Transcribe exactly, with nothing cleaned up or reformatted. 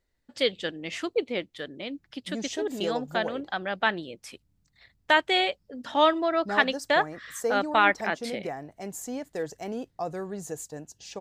সমাজের জন্য, সুবিধের জন্য কিছু You কিছু should feel নিয়ম a কানুন void. আমরা বানিয়েছি। তাতে ধর্মরও Now at this খানিকটা point, say your part intention আছে। again and see if there's any other resistance.